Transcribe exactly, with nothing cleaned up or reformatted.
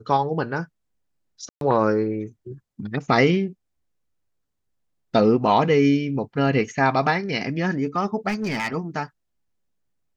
con của mình á, xong rồi bả phải tự bỏ đi một nơi thiệt xa, bả bán nhà, em nhớ hình như có khúc bán nhà đúng không ta?